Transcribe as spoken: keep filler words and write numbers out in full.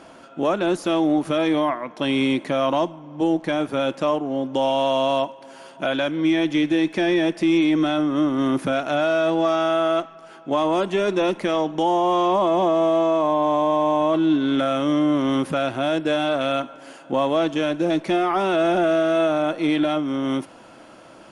ولسوف يعطيك ربك فترضى ألم يجدك يتيما فآوى ووجدك ضالا فهدى ووجدك عائلا